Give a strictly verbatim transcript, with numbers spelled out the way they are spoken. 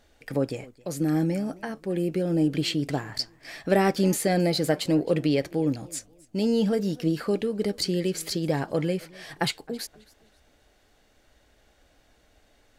K vodě, oznámil a políbil nejbližší tvář. Vrátím se, než začnou odbíjet půlnoc. Nyní hledí k východu, kde příliv střídá odliv, až k ústí.